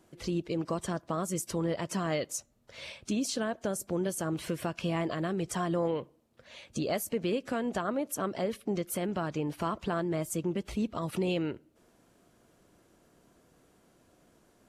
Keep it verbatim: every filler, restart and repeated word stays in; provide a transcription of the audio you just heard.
Betrieb im Gotthard-Basistunnel erteilt. Dies schreibt das Bundesamt für Verkehr in einer Mitteilung. Die S B B können damit am elften Dezember den fahrplanmäßigen Betrieb aufnehmen.